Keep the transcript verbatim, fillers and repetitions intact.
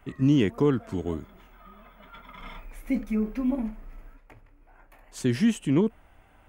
ni école pour eux. C'est juste une autre